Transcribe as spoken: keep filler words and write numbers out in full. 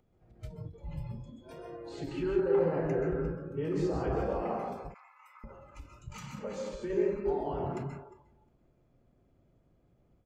Secure the connector inside the box by spinning on